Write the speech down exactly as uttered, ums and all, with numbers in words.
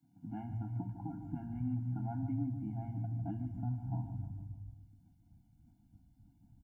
There is a food court serving surrounding behind Alison's house.